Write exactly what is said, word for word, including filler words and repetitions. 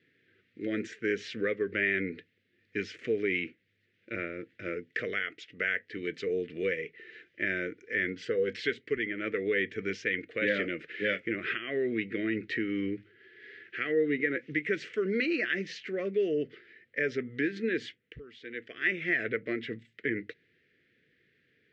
once this rubber band is fully uh, uh, collapsed back to its old way. Uh, and so it's just putting another way to the same question yeah, of, yeah. you know, how are we going to, how are we going to, because for me, I struggle as a business person if I had a bunch of employees